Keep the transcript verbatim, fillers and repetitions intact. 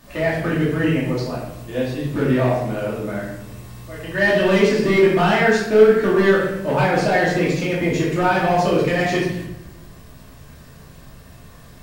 Cass, pretty good breeding, it looks like. Yeah, she's pretty awesome, that other mare. Well, congratulations, David Myers, third career Ohio Sire Stakes Championship drive. Also his connections